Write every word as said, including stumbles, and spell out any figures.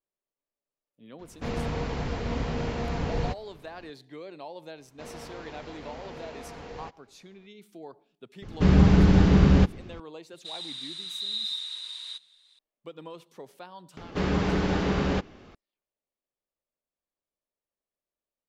You know what's interesting? All of that is good, and all of that is necessary, and I believe all of that is opportunity for the people of God in their relation. That's why we do these things. But the most profound time